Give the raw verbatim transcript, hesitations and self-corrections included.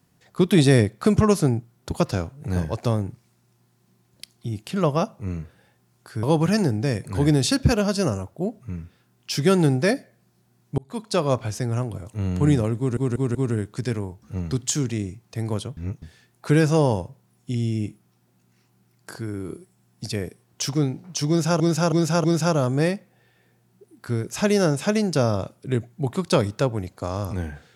그것도 이제 큰 플롯은 똑같아요. 그러니까 네. 어떤 이 킬러가 음. 그 작업을 했는데 네. 거기는 실패를 하진 않았고 음. 죽였는데 목격자가 발생을 한 거예요. 음. 본인 얼굴을, 얼굴을 그대로 음. 노출이 된 거죠. 음. 그래서 이 그 이제 죽은 죽은 사람 죽은 사람 죽은 사람의 그 살인한 살인자를 목격자가 있다 보니까 네.